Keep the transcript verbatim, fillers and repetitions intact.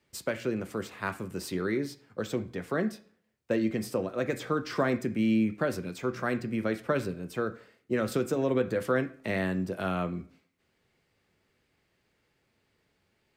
especially in the first half of the series, are so different that you can still, like, it's her trying to be president. It's her trying to be vice president. It's her, you know, so it's a little bit different. And um,